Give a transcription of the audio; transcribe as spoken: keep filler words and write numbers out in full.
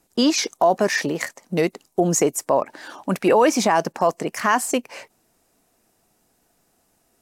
ist aber schlicht nicht umsetzbar. Und bei uns ist auch der Patrick Hässig